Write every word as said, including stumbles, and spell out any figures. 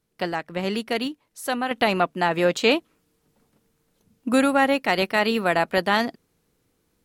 કલાક વહેલી કરી સમર ટાઈમ અપનાવ્યો છે. ગુરુવારે કાર્યકારી વડાપ્રધાન